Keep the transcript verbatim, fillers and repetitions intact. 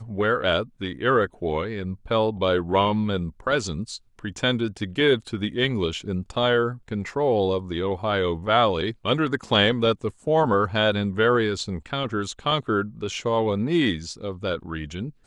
whereat the Iroquois, impelled by rum and presents, pretended to give to the English entire control of the Ohio Valley, under the claim that the former had in various encounters conquered the Shawanese of that region,